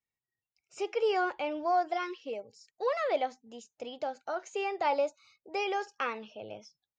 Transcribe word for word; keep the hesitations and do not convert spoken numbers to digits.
Se crió en Woodland Hills, uno de los distritos occidentales de Los Ángeles.